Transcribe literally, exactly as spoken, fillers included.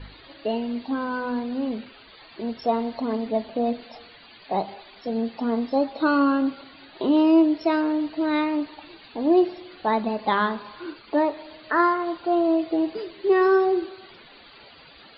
Then and sometimes a fish, but sometimes a con, and sometimes a wish for the dog, but I didn't know.